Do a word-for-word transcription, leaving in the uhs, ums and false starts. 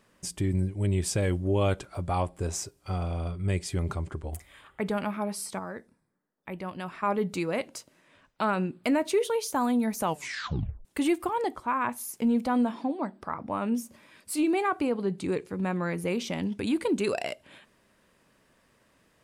students when you say, what about this uh, makes you uncomfortable? I don't know how to start. I don't know how to do it. Um, and that's usually selling yourself because you've gone to class and you've done the homework problems. So you may not be able to do it for memorization, but you can do it.